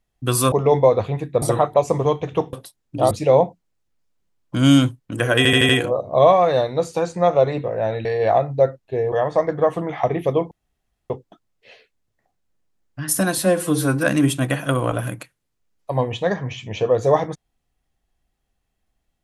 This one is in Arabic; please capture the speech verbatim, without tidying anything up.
بالظبط. كلهم بقوا داخلين في التمثيل، بالظبط. حتى اصلا بتوع التيك توك بالظبط. تمثيل اهو. امم دي حقيقة. و- اه يعني الناس تحس انها غريبه، يعني اللي عندك يعني مثلا عندك بتوع فيلم الحريفه دول. بس انا شايفه صدقني مش نجاح قوي ولا حاجة. اما مش ناجح، مش مش هيبقى زي واحد